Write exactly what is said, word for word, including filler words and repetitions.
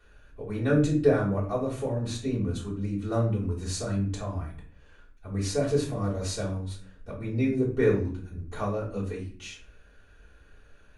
But we noted down what other foreign steamers would leave London with the same tide, and we satisfied ourselves that we knew the build and colour of each.